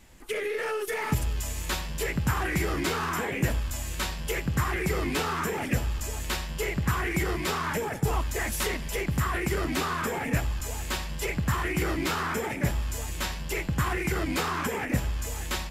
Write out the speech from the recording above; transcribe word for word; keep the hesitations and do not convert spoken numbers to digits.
Get it! Get out of your mind! Get out of your mind! Get out of your mind! Fuck that shit! Get out of your mind! Get out of your mind! Get out of your mind!